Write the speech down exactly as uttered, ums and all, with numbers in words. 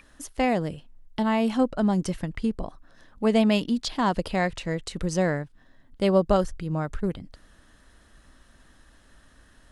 fairly, and I hope among different people, where they may each have a character to preserve, they will both be more prudent.